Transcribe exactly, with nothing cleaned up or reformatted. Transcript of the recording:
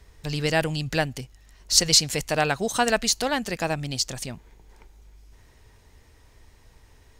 Para liberar un implante, se desinfectará la aguja de la pistola entre cada administración.